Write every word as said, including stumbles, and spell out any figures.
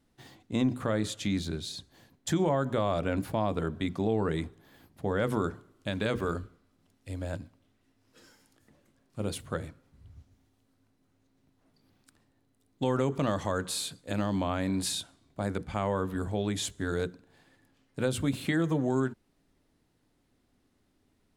in Christ Jesus. To our God and Father be glory forever and ever. Amen. Let us pray. Lord, open our hearts and our minds by the power of your Holy Spirit, that as we hear the word,